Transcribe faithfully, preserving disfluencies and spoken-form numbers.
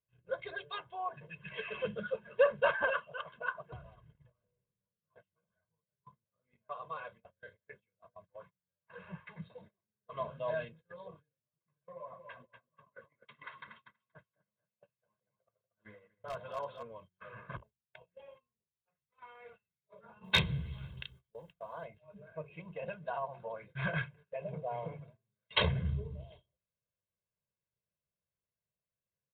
Look at the bad boy! I might have a picture of that bad boy. I'm not knowing. That's an awesome one. One five. Fucking get him down, boys. Get him down.